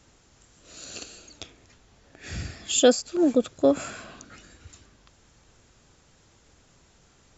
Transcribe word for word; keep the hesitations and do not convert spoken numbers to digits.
шастун гудков